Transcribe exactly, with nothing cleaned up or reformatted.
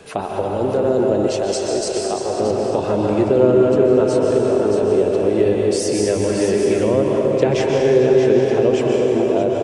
فعالان دارن و نشست‌هایی که فعالان با همدیگه دارن راجع به مسائل اولویت‌های سینمای ایران جشن داریم، تلاش می‌کنیم در